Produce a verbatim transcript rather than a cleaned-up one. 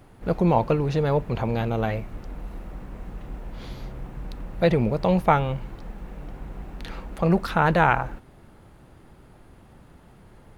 แล้วคุณหมอก็รู้ใช่ไหมว่าผมทำงานอะไรไปถึงผมก็ต้องฟังฟังลูกค้าด่า